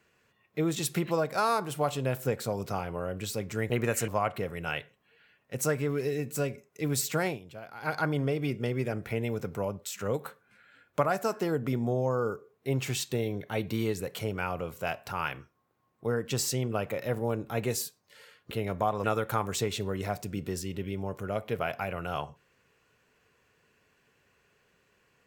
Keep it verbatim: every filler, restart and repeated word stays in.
It was just people like, oh, I'm just watching Netflix all the time, or I'm just like drinking. Maybe that's a vodka every night. It's like, it, it's like, it was strange. I, I, I mean, maybe, maybe I'm painting with a broad stroke, but I thought there would be more interesting ideas that came out of that time, where it just seemed like everyone, I guess, getting a bottle, another conversation where you have to be busy to be more productive. I, I don't know.